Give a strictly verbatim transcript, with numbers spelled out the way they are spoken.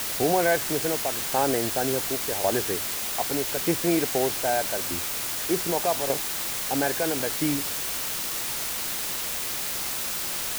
Human rights commission of Pakistan ने इंसानी हकूक़ के हवाले से अपनी इकतीसवीं रिपोर्ट तैयार कर दी। इस मौका पर अमेरिकन एम्बेसी